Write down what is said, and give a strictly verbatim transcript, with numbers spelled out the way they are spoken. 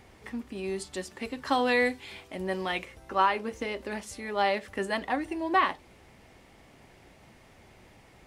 confused, just pick a color and then like glide with it the rest of your life, because then everything will match.